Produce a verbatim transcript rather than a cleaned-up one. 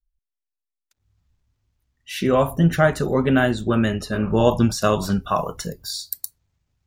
She often tried to organize women to involve themselves in politics.